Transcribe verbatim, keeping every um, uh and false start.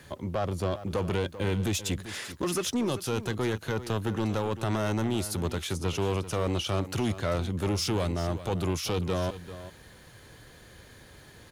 Bardzo dobry wyścig. Może zacznijmy od tego, jak to wyglądało tam na miejscu, bo tak się zdarzyło, że cała nasza trójka wyruszyła na podróż do